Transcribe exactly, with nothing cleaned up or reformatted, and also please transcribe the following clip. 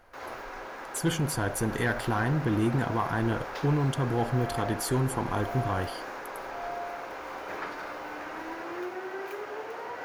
Zwischenzeit sind eher klein, belegen aber eine ununterbrochene Tradition vom Alten Reich.